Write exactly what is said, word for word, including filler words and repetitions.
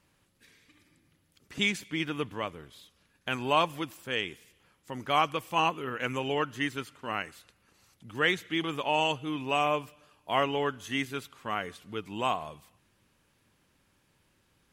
Peace be to the brothers, and love with faith, from God the Father and the Lord Jesus Christ. Grace be with all who love our Lord Jesus Christ with love